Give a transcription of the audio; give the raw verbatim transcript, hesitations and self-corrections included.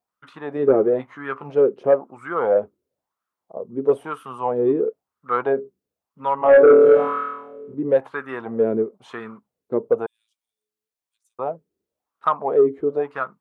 ultiyle değil abi. E Q yapınca çar uzuyor ya. Abi bir basıyorsun Zhonya'yı böyle normalde bir metre diyelim yani şeyin kapladığı. Tam o E Q'dayken